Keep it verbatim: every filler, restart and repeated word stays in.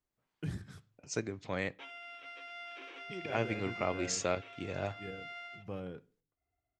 That's a good point. Driving would probably suck, yeah. Yeah, but